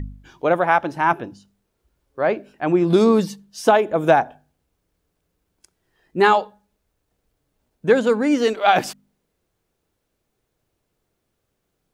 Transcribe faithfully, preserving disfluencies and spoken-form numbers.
Whatever happens, happens. Right? And we lose sight of that. Now, there's a reason... Uh,